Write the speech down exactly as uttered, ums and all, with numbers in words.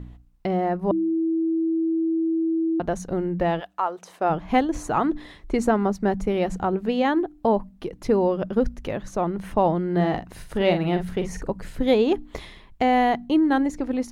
eh, vårdas under Allt för hälsan tillsammans med Therese Alvén och Tor Rutgersson från eh, föreningen Frisk och Fri. Eh, innan ni ska få lyssna